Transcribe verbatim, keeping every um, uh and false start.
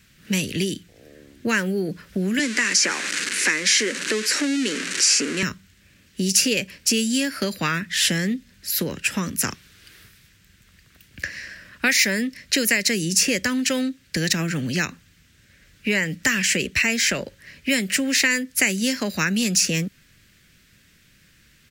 美丽。万物无论大小，凡事都聪明奇妙，一切皆耶和华神所创造。而神就在这一切当中得着荣耀。愿大水拍手，愿诸山在耶和华面前